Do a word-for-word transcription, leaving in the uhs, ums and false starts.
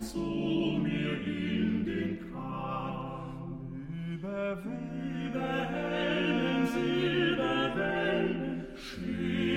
zu mir in den Kahn. Über Wellen, Silberwellen,